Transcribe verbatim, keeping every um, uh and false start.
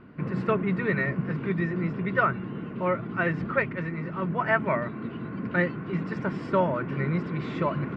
to stop you doing it as good as it needs to be done, or as quick as it needs, or whatever. It, he's just a sod and he needs to be shot in the